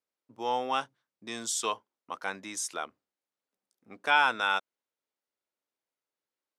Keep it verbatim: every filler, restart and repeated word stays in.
bụ ọnwa dị nsọ maka ndị Islam. Nke a na